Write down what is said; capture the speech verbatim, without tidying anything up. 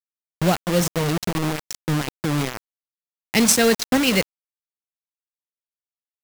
what was going to be next in my career. And so it's funny that